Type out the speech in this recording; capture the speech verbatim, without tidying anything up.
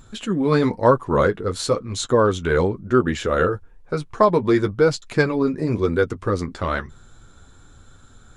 Mister William Arkwright of Sutton Scarsdale, Derbyshire, has probably the best kennel in England at the present time.